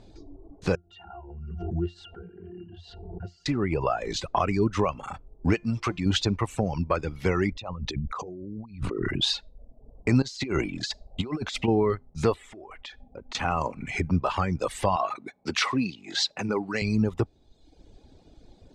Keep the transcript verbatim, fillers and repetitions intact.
The Town of Whispers, a serialized audio drama written, produced, and performed by the very talented Cole Weavers. In the series, you'll explore The Fort, a town hidden behind the fog, the trees, and the rain of the